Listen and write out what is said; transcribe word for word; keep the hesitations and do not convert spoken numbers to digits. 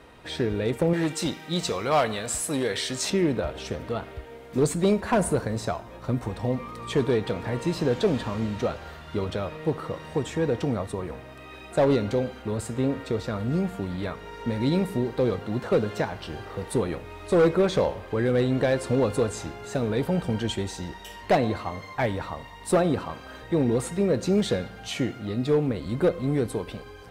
是《雷锋日记》一九六二年四月十七日的选段。螺丝钉看似很小、很普通，却对整台机器的正常运转有着不可或缺的重要作用。在我眼中，螺丝钉就像音符一样，每个音符都有独特的价值和作用。作为歌手，我认为应该从我做起，向雷锋同志学习，干一行爱一行，钻一行，用螺丝钉的精神去研究每一个音乐作品。